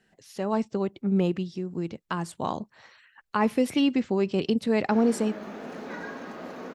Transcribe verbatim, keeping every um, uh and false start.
So I thought maybe you would as well. I firstly, before we get into it, I want to say